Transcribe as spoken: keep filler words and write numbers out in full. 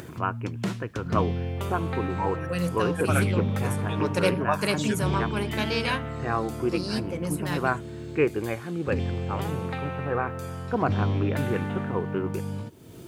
và kiểm soát tại cửa khẩu xăng của Lục một với thời gian kiểm tra tại biên giới là hai mươi phần trăm theo quy định hai nghìn không trăm hai mươi ba. Kể từ ngày hai mươi bảy tháng sáu năm hai nghìn không trăm hai mươi ba, các mặt hàng mì ăn liền xuất khẩu từ Việt